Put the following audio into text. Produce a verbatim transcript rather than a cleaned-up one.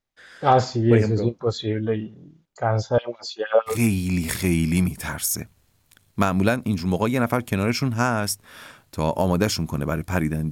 Ah, sí, Por eso es ejemplo, imposible y cansa demasiado. خیلی خیلی میترسه. معمولا اینجور موقع یه نفر کنارشون هست تا آمادهشون کنه برای پریدن